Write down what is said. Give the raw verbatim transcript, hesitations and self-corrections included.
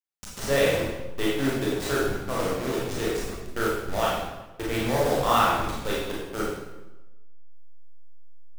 Today, they proved that a certain color really exists in dirt and light. If a normal eye is placed